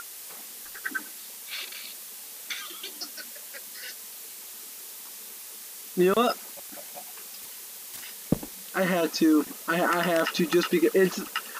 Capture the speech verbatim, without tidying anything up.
You know what? I had to. I I have to just because it's.